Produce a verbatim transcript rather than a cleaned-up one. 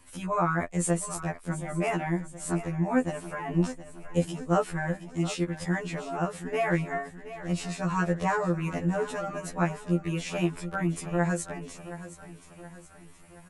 If you are, as I suspect from your manner, something more than a friend, if you love her, and she returns your love, marry her, and she shall have a dowry that no gentleman's wife need be ashamed to bring to her husband.